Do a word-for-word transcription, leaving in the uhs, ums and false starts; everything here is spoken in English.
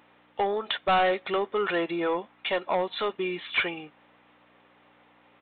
owned by Global Radio, can also be streamed.